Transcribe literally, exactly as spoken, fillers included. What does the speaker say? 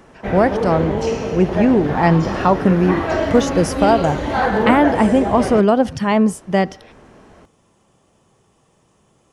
worked on with you, and how can we push this further? And I think also a lot of times that